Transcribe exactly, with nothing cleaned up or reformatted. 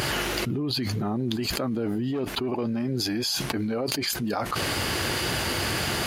Lusignan liegt an der Via Turonensis, dem nördlichsten Jakobsweg.